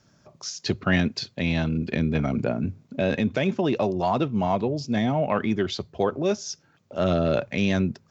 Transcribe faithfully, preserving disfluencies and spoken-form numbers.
to print, and and then I'm done. Uh, and thankfully, a lot of models now are either supportless, uh, and